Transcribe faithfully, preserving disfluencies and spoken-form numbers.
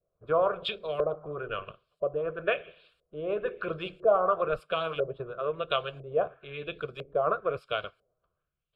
George ഓണക്കൂറിനാണ്. അപ്പൊ അദ്ദേഹത്തിന്റെ ഏത് കൃതിക്കാണ് പുരസ്കാരം ലഭിച്ചത്? അതൊന്ന് കമന്റ് ചെയ്യുക. ഏത് കൃതിക്കാണ് പുരസ്കാരം?